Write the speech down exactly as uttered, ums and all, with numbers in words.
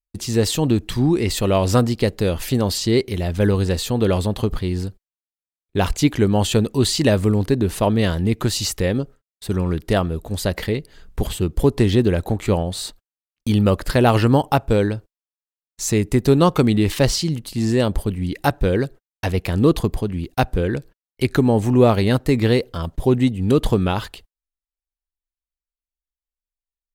l'utilisation de tout et sur leurs indicateurs financiers et la valorisation de leurs entreprises. L'article mentionne aussi la volonté de former un écosystème, selon le terme consacré, pour se protéger de la concurrence. Il moque très largement Apple. C'est étonnant comme il est facile d'utiliser un produit Apple avec un autre produit Apple et comment vouloir y intégrer un produit d'une autre marque